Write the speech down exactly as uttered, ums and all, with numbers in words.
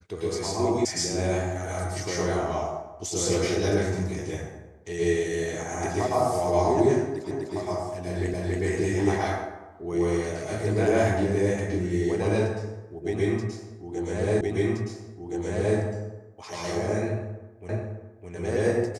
انتوا هتصحابي بسم الله هتمشوا شويه مع بعض. بص يا باشا ده مكتوب كده، إيه هتدي حرف عربيه تكتب حرف الالف ب اي حاجه، وتاكد بقى هتجيب ايه، هتجيب ولد وبنت وجماد وبنت وجماد وحيوان ونبات